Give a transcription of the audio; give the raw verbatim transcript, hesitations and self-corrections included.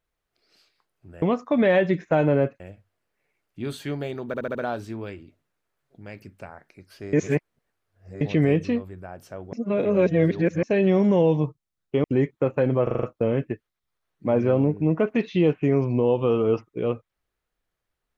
né? Umas comédias que saem na Netflix. É. E os filmes aí no Brasil aí? Como é que tá? O que que você conta aí de Recentemente, novidade? Saiu alguma coisa? Já viu? não sai nenhum novo. Tem um Netflix que tá saindo bastante, mas eu nu- Hum, nunca assisti assim os novos. Eu, eu,